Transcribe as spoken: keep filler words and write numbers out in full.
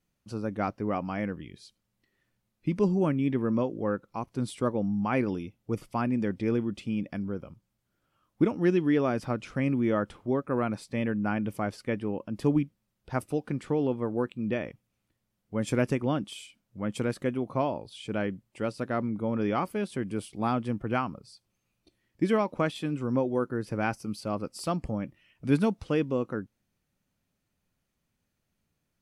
as I got throughout my interviews. People who are new to remote work often struggle mightily with finding their daily routine and rhythm. We don't really realize how trained we are to work around a standard nine to five schedule until we have full control over a working day. When should I take lunch? When should I schedule calls? Should I dress like I'm going to the office or just lounge in pajamas? These are all questions remote workers have asked themselves at some point, and there's no playbook or